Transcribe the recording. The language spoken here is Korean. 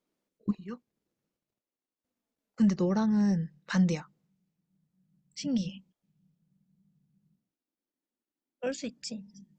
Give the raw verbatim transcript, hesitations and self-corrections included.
오히려? 근데 너랑은 반대야. 신기해. 그럴 수 있지.